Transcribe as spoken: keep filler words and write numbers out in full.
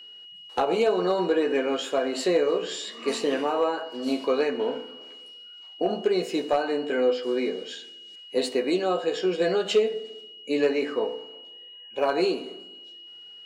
Había un hombre de los fariseos que se llamaba Nicodemo, un principal entre los judíos. Este vino a Jesús de noche y le dijo: Rabí,